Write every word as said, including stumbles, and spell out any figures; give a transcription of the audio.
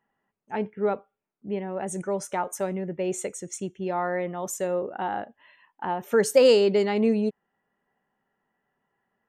I grew up, you know, as a Girl Scout, so I knew the basics of C P R and also uh, uh, first aid, and I knew you